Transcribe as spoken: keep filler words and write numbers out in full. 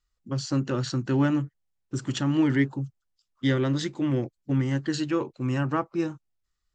Bastante, bastante bueno. Se escucha muy rico. Y hablando así como comida, qué sé yo, comida rápida.